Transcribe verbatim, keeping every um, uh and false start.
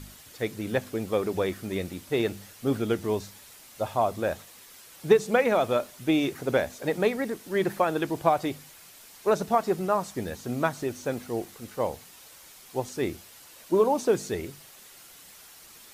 take the left-wing vote away from the N D P and move the Liberals the hard left. This may, however, be for the best, and it may re redefine the Liberal Party, well, as a party of nastiness and massive central control. We'll see. We will also see